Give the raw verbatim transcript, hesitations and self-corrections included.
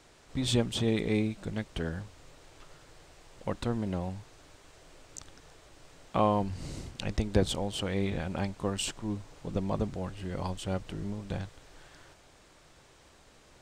P C M C I A connector or terminal. Um, I think that's also a an anchor screw for the motherboard. You also have to remove that.